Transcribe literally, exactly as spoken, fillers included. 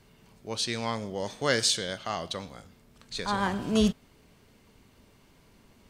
我希望我会学好中文。谢谢。啊，你